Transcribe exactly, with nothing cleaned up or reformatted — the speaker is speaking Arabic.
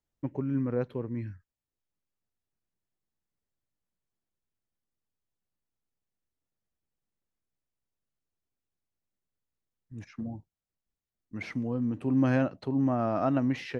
من كل المرايات وارميها. مش مهم. مش مهم طول ما هي، طول ما انا مش